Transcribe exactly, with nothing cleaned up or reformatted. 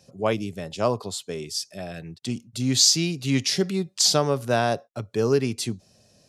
white evangelical space. And do, do you see, do you attribute some of that ability to